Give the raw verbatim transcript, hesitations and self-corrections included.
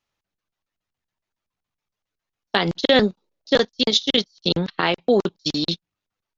反正这件事情还不急